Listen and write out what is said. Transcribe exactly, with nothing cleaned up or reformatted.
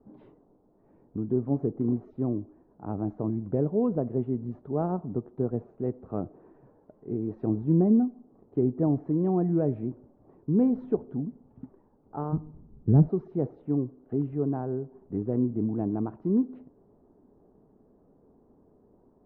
Nous devons cette émission à Vincent Hugues-Belrose, agrégé d'histoire, docteur ès lettres et sciences humaines, qui a été enseignant à l'U A G, mais surtout à l'association régionale des Amis des Moulins de la Martinique,